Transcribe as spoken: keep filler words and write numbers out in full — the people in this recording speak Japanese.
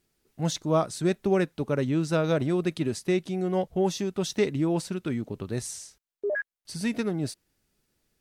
もしくはスウェットウォレットからユーザーが利用できるステーキングの報酬として利用するということです。続いてのニュース。